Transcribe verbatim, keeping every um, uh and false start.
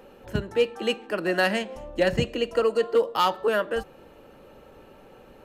पे क्लिक कर देना है। जैसे ही क्लिक करोगे तो आपको यहाँ पे